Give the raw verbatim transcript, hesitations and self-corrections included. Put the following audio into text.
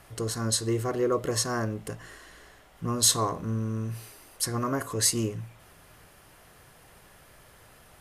senso, devi farglielo presente, non so, mh, secondo me è così.